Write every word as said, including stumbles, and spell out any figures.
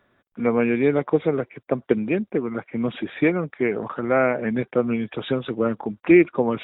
la mayoría de las cosas las que están pendientes, las que no se hicieron, que ojalá en esta administración se puedan cumplir, como el